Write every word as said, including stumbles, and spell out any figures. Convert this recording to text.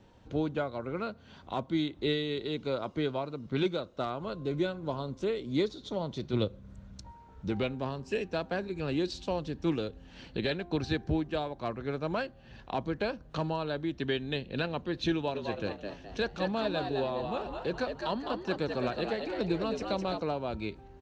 පූජා කරගෙන අපි ඒ ඒක අපේ වරද පිළිගත්තාම දෙවියන් වහන්සේ යේසුස් වහන්සේ තුල දෙවියන් වහන්සේ ඉතා පැහැදිලි කරන යේසුස් වහන්සේ තුල ඒ කියන්නේ කුරුසේ පූජාව කරගෙන තමයි අපිට කමා ලැබී තිබෙන්නේ. එහෙනම් අපේ සිළු වර්ධයට ඒක කමා ලැබුවාම ඒක අමතක කළා. ඒක කියන්නේ දෙවියන් වහන්සේ කමා කළා වගේ.